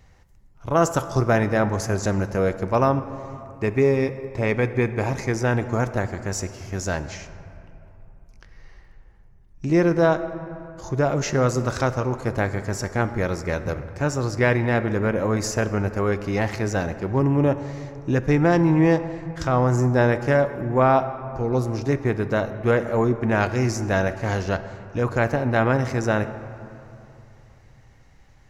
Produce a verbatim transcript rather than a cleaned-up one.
ڕاستە قوربانیدان بۆ سەرجەم نەتەوەیەکە، بەڵام دەبێت تایبەت بێت بە هەر خێزانێک و هەر تاکە کەسێکی خێزانیش. لێرەدا خوددا ئەو شێوازە دەخاتە ڕوو کە تاکە کەسەکان پێ ڕزگار دەبن. کەس ڕزگاری نابێت لەبەر ئەوەی سەر بە نەتەوەیەکە یان خێزانەکە. بۆ نمونە لە پەیمانی نوێ خاوەن زیندانەکە وا پۆڵۆز موژدەی پێدەدا دوای ئەوەی بناغەی زیندانەکە هەژە، لەو کاتە ئەندامانی خێزانەکە